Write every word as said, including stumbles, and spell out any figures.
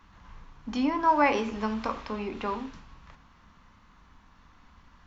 do you know where is Lengkok Tujoh